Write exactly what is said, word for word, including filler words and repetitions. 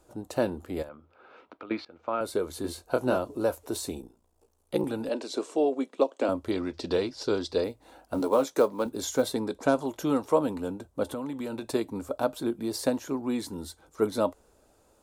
than ten p m. The police and fire services have now left the scene. England enters a four-week lockdown period today, Thursday, and the Welsh Government is stressing that travel to and from England must only be undertaken for absolutely essential reasons, for example,